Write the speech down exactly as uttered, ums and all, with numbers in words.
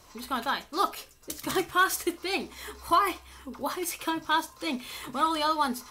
I'm just gonna die. Look! It's going past the thing! Why? Why is it going past the thing? When all the other ones